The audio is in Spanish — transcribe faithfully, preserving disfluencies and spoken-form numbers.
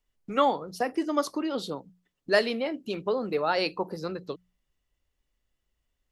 No, ¿sabes qué es lo más curioso? La línea del tiempo donde va Echo, que es donde todo